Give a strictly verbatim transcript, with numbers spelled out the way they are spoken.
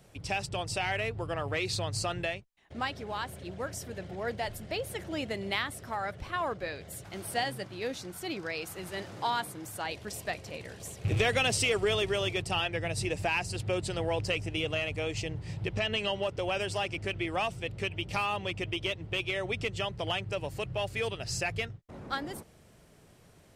We test on Saturday. We're going to race on Sunday. Mike Yawoski works for the board that's basically the NASCAR of powerboats and says that the Ocean City race is an awesome sight for spectators. They're going to see a really, really good time. They're going to see the fastest boats in the world take to the Atlantic Ocean. Depending on what the weather's like, it could be rough, it could be calm, we could be getting big air. We could jump the length of a football field in a second. On this